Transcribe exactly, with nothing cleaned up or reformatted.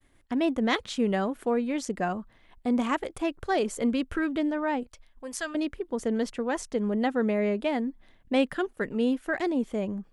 I made the match, you know, four years ago, and to have it take place and be proved in the right, when so many people said Mister Weston would never marry again, may comfort me for anything.